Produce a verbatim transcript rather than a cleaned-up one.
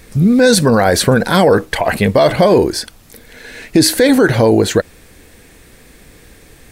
mesmerized for an hour talking about hoes. His favorite hoe was